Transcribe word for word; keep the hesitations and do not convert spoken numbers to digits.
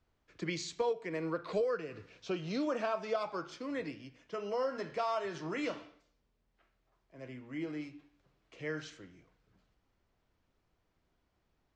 to be spoken and recorded so you would have the opportunity to learn that God is real and that He really cares for you.